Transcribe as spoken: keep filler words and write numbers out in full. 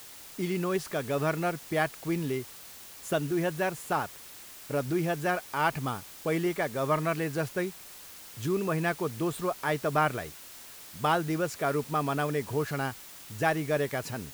इलिनोइसका governor प्याट क्विनले सन् दुई हजार सात र दुई हजार आठमा पहिलेका गभर्नरले जस्तै जुन महिनाको दोस्रो आइतबारलाई बाल दिवसका रूपमा मनाउने घोषणा जारी गरेका छन्।